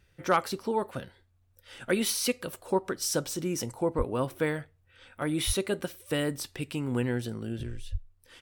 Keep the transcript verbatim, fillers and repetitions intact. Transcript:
Hydroxychloroquine. Are you sick of corporate subsidies and corporate welfare? Are you sick of the feds picking winners and losers?